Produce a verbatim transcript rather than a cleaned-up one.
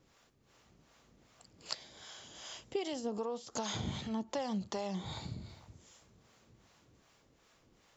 перезагрузка на тнт